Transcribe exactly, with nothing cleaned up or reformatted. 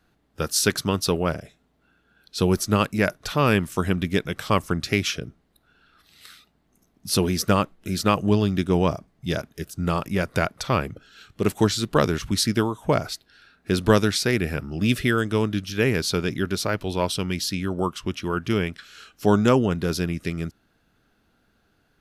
That's six months away. So it's not yet time for him to get in a confrontation. So he's not he's not willing to go up yet. It's not yet that time. But of course, his brothers, we see the request. His brothers say to him, "Leave here and go into Judea, so that your disciples also may see your works which you are doing, for no one does anything in